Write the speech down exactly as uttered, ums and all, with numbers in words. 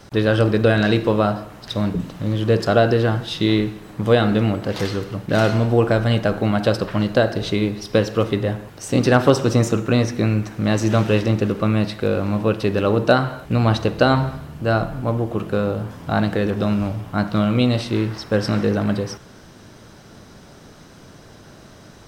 Deja joc de doi ani la Lipova, sunt în județ Arad deja și voiam de mult acest lucru. Dar mă bucur că a venit acum această oportunitate și sper să profit de ea. Sincer, am fost puțin surprins când mi-a zis domnul președinte după meci că mă vor cei de la U T A. Nu mă așteptam, dar mă bucur că are încredere domnul antrenor în mine și sper să nu dezamăgesc.